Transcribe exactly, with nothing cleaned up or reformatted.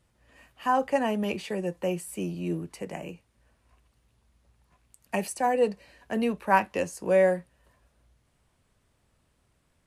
How can I make sure that they see you today? I've started a new practice where